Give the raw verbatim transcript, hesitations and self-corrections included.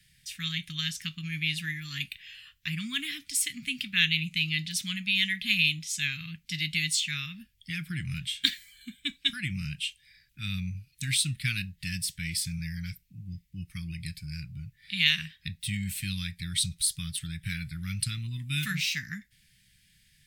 for like the last couple movies where you're like, I don't want to have to sit and think about anything. I just want to be entertained. So, did it do its job? Yeah, pretty much. pretty much. Um, there's some kind of dead space in there, and I, we'll, we'll probably get to that. But yeah, I do feel like there were some spots where they padded their runtime a little bit. For sure.